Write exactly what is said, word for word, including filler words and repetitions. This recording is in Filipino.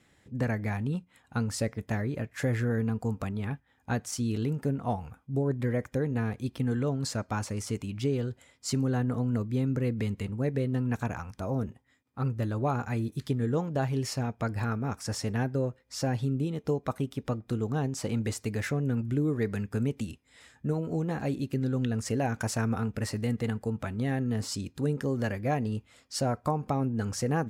Daragani, ang secretary at treasurer ng kumpanya, at si Lincoln Ong, board director na ikinulong sa Pasay City Jail simula noong Nobyembre twenty-nine ng nakaraang taon. Ang dalawa ay ikinulong dahil sa paghamak sa Senado sa hindi nito pakikipagtulungan sa investigasyon ng Blue Ribbon Committee. Noong una ay ikinulong lang sila kasama ang presidente ng kumpanya na si Twinkle Daragani sa compound ng Senado.